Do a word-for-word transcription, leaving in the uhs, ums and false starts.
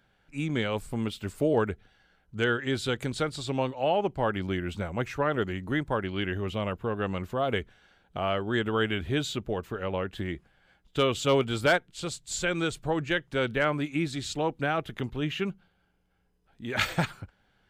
email from Mister Ford, there is a consensus among all the party leaders now. Mike Schreiner, the Green Party leader who was on our program on Friday, uh, reiterated his support for L R T. So, so does that just send this project uh, down the easy slope now to completion? Yeah.